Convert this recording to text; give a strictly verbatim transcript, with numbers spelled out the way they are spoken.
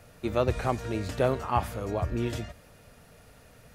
If other companies don't offer what music